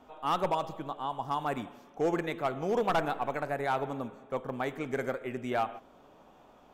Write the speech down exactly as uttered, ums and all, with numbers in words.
ആകെ ബാധിക്കുന്ന ആ മഹാമാരി കോവിഡിനേക്കാൾ നൂറ് മടങ്ങ് അപകടകാരിയാകുമെന്നും ഡോക്ടർ മൈക്കിൾ ഗ്രെഗർ എഴുതിയ